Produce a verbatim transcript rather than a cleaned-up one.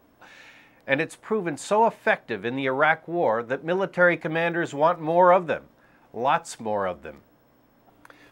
And it's proven so effective in the Iraq War that military commanders want more of them, lots more of them.